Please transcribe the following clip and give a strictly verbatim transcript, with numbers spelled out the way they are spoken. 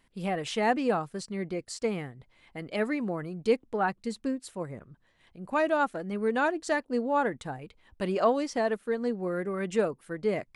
He had a shabby office near Dick's stand, and every morning Dick blacked his boots for him. And quite often they were not exactly watertight, but he always had a friendly word or a joke for Dick.